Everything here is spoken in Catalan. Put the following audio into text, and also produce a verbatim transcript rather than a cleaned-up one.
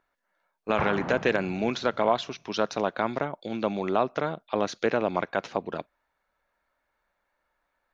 La realitat eren munts de cabassos posats a la cambra un damunt l'altre a l'espera de mercat favorable.